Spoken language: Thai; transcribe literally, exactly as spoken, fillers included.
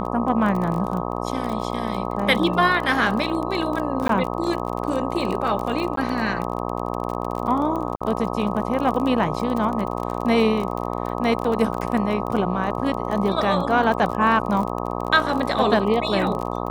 ต้องประมาณนั้นนะคะใช่ใช่แต่ที่บ้านนะคะไม่รู้ไม่รู้มันมันเป็นพืชพื้นถิ่นหรือเปล่าเขาเรียกมหาดอ๋อเออจริงๆประเทศเราก็มีหลายชื่อเนาะในในในตัวเดียวกันในผลไม้พืชอันเดียวกันก็แล้วแต่ภาคเนาะอ้าวค่ะมันจะออกเรียกเลย